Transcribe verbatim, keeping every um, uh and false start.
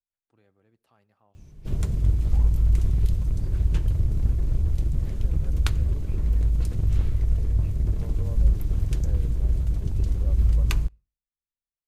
Buraya böyle bir tiny house.